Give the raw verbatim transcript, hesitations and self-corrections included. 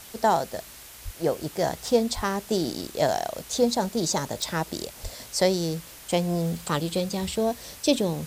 到的有一个天差地呃天上地下的差别，所以专法律专家说，这种